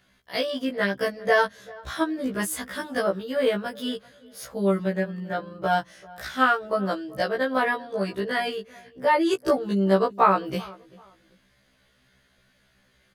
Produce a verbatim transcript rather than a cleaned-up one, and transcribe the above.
ꯑꯩꯒꯤ ꯅꯥꯀꯟꯗ ꯐꯝꯂꯤꯕ ꯁꯛꯈꯪꯗꯕ ꯃꯤꯑꯣꯏ ꯑꯃꯒꯤ ꯁꯣꯔ ꯃꯅꯝ ꯅꯝꯕ ꯈꯥꯡꯕ ꯉꯝꯗꯕꯅ ꯃꯔꯝ ꯑꯣꯏꯗꯨꯅ ꯑꯩ ꯒꯥꯔꯤ ꯇꯣꯡꯃꯤꯟꯅꯕ ꯄꯥꯝꯗꯦ꯫